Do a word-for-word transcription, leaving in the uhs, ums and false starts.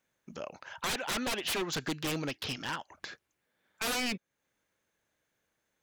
though. I, I'm not sure it was a good game when it came out. I